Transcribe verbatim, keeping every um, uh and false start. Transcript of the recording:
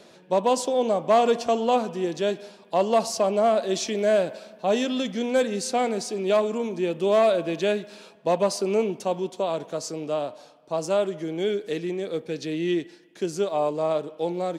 Babası ona barakallah diyecek. Allah sana, eşine hayırlı günler ihsan etsin yavrum diye dua edecek. Babasının tabutu arkasında pazar günü elini öpeceği kızı ağlar. Onlar